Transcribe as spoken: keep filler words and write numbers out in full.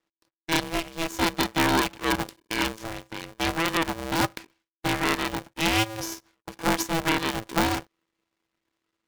And he, he said that they're like out of everything. They ran out of milk, they ran out of eggs, of course they ran out of bread.